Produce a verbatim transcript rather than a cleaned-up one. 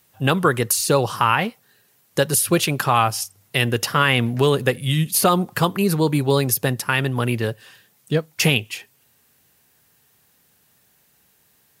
number gets so high that the switching cost and the time will that you some companies will be willing to spend time and money to yep. change.